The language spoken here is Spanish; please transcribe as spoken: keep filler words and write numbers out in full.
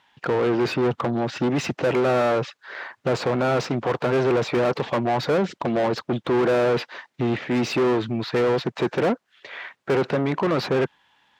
Como es decir, como sí visitar las, las zonas importantes de la ciudad o famosas, como esculturas, edificios, museos, etcétera, pero también conocer